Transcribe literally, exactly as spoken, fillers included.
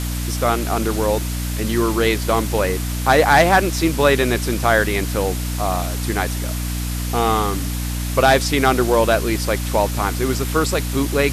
Just on Underworld, and you were raised on Blade. I, I hadn't seen Blade in its entirety until uh, two nights ago. Um, but I've seen Underworld at least like twelve times. It was the first like bootleg